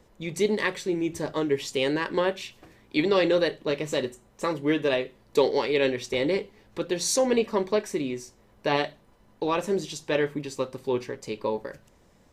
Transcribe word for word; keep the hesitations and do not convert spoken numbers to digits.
you didn't actually need to understand that much, even though I know that, like I said, it sounds weird that I don't want you to understand it, but there's so many complexities that a lot of times it's just better if we just let the flowchart take over.